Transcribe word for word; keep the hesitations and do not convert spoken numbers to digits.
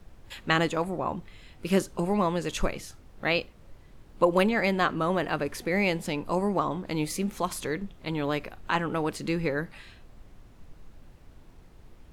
manage overwhelm, because overwhelm is a choice, right? But when you're in that moment of experiencing overwhelm and you seem flustered and you're like, I don't know what to do here,